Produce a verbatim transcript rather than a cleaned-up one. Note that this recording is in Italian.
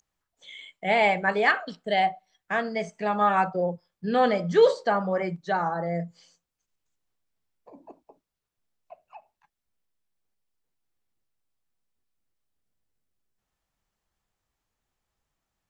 Eh, ma le altre hanno esclamato: non è giusto amoreggiare.